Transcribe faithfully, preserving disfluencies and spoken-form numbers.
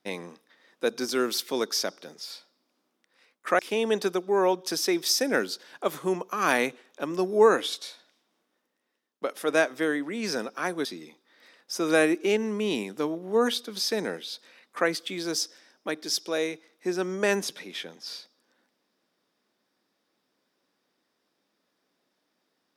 thing that deserves full acceptance. Christ came into the world to save sinners, of whom I am the worst. But for that very reason, I was he, so that in me, the worst of sinners, Christ Jesus might display his immense patience.